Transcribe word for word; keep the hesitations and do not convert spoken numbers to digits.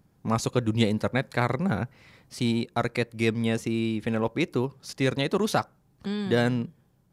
masuk ke dunia internet karena si arcade gamenya si Vanellope itu setirnya itu rusak. Hmm. Dan